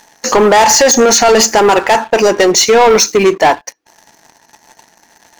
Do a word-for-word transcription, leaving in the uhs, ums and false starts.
converses no sol estar marcat per la tensió o l'hostilitat.